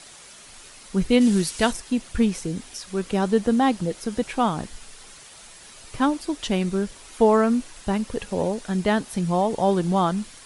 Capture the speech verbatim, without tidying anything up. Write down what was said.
within whose dusky precincts were gathered the magnates of the tribe. Council chamber, forum, banquet hall, and dancing hall all in one,